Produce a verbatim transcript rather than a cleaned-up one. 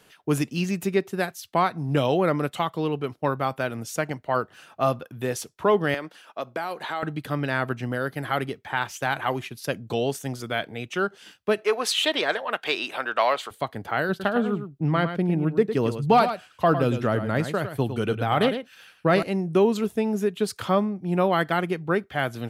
Was it easy to get to that spot? No. And I'm going to talk a little bit more about that in the second part of this program, about how to become an average American, how to get past that, how we should set goals, things of that nature. But it was shitty. I didn't want to pay eight hundred dollars for fucking tires. Tires are, in my, my opinion, ridiculous, ridiculous. But, but car, car does, does drive, drive nicer. nicer. I feel good, good about, about it. it. Right. But, and those are things that just come, you know, I got to get brake pads eventually.